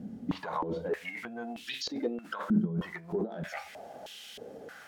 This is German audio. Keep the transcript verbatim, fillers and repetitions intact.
sich daraus ergebenden, witzigen, doppeldeutigen oder einfach.